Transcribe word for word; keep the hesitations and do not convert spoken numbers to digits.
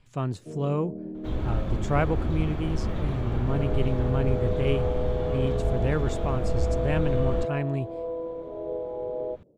funds flow, uh, the tribal communities, and the money, getting the money that they need for their responses to them in a more timely